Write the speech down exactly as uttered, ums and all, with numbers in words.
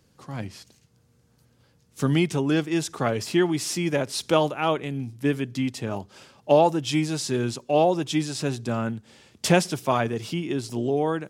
Christ. For me to live is Christ. Here we see that spelled out in vivid detail. All that Jesus is, all that Jesus has done, testify that he is the Lord